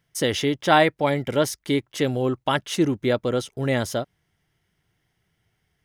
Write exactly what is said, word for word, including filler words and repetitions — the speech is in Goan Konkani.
सैशे चाय पॉयंट रस्क केक चें मोल पांचशीं रुपयां परस उणें आसा?